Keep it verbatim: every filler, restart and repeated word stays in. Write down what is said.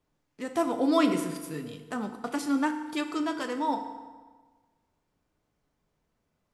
いや多分重いんです普通に。多分私の記憶の中でも